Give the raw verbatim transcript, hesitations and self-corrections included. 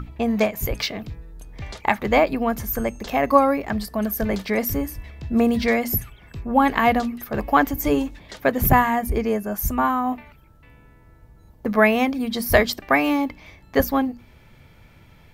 in that section. After that, you want to select the category. I'm just going to select dresses, mini dress, one item. For the quantity, for the size, it is a small. The brand, you just search the brand. This one,